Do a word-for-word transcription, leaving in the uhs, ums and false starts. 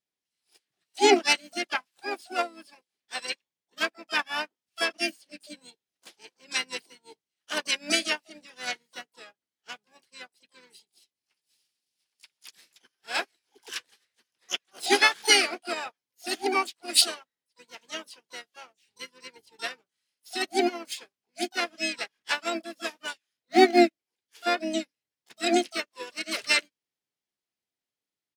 Film réalisé par François Ozon avec l'incomparable Fabrice Lucchini et Emmanuel Seigné. Un des meilleurs films du réalisateur. Un bon thriller psychologique. Hein? Sur Arte encore, ce dimanche prochain, parce qu'il n'y a rien sur T F un, je suis désolée messieurs dames, ce dimanche huit avril à vingt-deux heures vingt, Lulu, Femme nue, deux mille quatre, réalité.